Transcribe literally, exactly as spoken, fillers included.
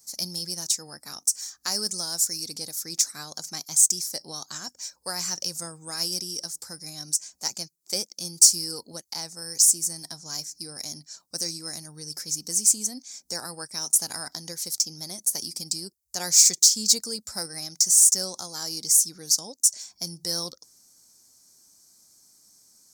and maybe that's your workouts, I would love for you to get a free trial of my S D Fitwell app, where I have a variety of programs that can fit into whatever season of life you are in. Whether you are in a really crazy busy season, there are workouts that are under fifteen minutes that you can do that are strategically programmed to still allow you to see results and build